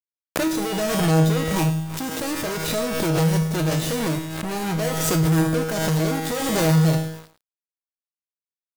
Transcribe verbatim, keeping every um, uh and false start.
कुछ विवाद मौजूद है कि क्या परीक्षाओं के बाद के वर्षों में नॉनबर्ग सिद्धांतों का पालन किया गया है।